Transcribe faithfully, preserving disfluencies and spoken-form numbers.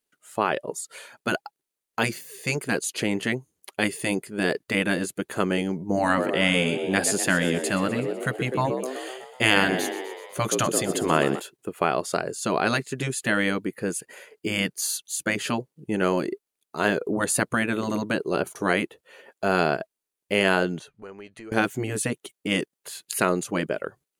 files. But I think that's changing. I think that data is becoming more of a necessary utility for people, and folks don't seem to mind the file size. So I like to do stereo because it's spatial. You know, I, we're separated a little bit left, right, uh, and when we do have music, it sounds way better.